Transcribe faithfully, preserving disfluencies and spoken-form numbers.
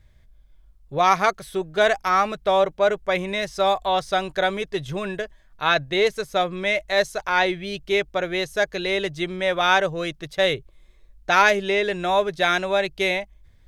वाहक सुग्गर आमतौर पर पहिनेसँ असंक्रमित झुंड आ देशसभमे एसआइवी के प्रवेशक लेल जिम्मेवार होइत छै, ताहिलेल नव जानवरकेँ